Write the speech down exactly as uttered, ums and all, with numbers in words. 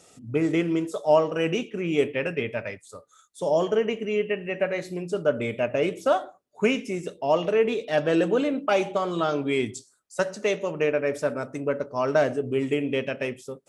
Built-in means already created data types. So already created data types means the data types which is already available in Python language. Such type of data types are nothing but called as built-in data types.